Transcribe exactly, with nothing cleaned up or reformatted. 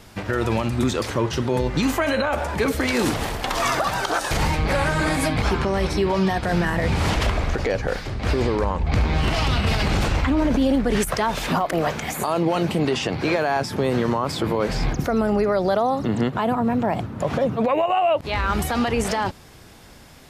You're the one who's approachable. You friended up. Good for you. People like you will never matter. Forget her. Prove her wrong. I don't want to be anybody's duff. Help me with this. On one condition. You gotta ask me in your monster voice. From when we were little? Mm-hmm. I don't remember it. Okay. Whoa, whoa, whoa, whoa! Yeah, I'm somebody's duff.